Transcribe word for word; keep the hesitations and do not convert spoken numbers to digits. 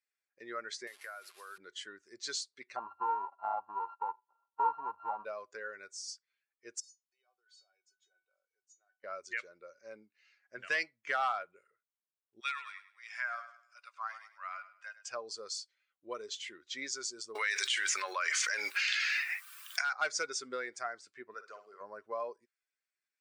and you understand God's word and the truth, it just becomes very obvious that there's an agenda out there, and it's it's the other side's agenda. It's not God's yep. agenda. And and no. thank God, literally, we have a divining rod that tells us what is truth. Jesus is the way, the truth, and the life. And I've said this a million times to people that don't believe. I'm like, well,